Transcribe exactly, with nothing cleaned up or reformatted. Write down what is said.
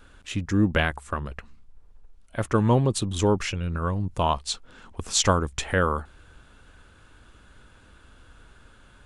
She drew back from it. After a moment's absorption in her own thoughts, with a start of terror,